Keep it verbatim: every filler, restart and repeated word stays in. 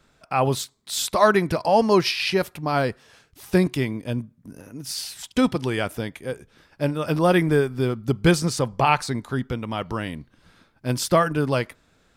I was starting to almost shift my thinking, and, and stupidly, I think, and, and letting the, the, the business of boxing creep into my brain and starting to like